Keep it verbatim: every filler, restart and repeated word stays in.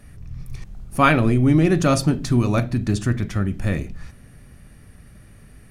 Finally, we made adjustment to elected district attorney pay.